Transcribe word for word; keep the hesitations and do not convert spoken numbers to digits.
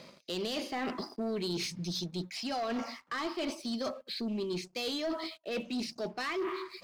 En esa jurisdicción ha ejercido su ministerio episcopal